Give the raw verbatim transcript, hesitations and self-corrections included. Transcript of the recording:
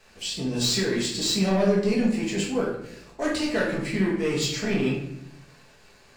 in this series to see how other datum features work, or take our computer-based training